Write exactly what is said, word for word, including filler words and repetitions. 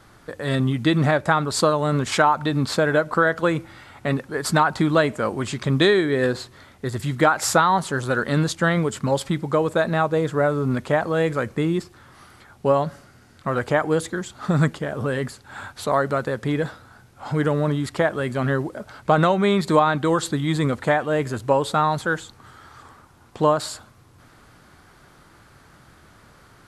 and you didn't have time to settle in, the shop didn't set it up correctly, and it's not too late though. What you can do is, is if you've got silencers that are in the string, which most people go with that nowadays rather than the cat legs like these, well, or the cat whiskers, the cat legs. Sorry about that, PETA. We don't want to use cat legs on here. By no means do I endorse the using of cat legs as Bose silencers. Plus,